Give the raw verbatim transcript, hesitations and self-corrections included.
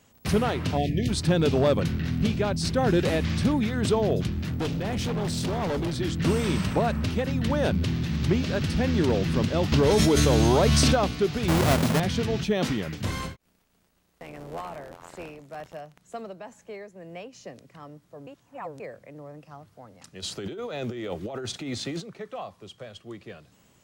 Tonight on News ten at eleven, he got started at two years old. The national slalom is his dream, but can he win? Meet a ten-year-old from Elk Grove with the right stuff to be a national champion. In the water, see, but uh, some of the best skiers in the nation come from here in Northern California. Yes, they do, and the uh, water ski season kicked off this past weekend.